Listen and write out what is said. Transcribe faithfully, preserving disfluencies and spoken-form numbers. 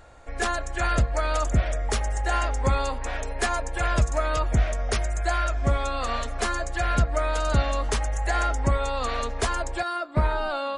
Stop, drop, roll. Stop, roll. Stop, drop, roll. Stop, roll. Stop, drop, roll. Stop, roll. Stop, drop, roll.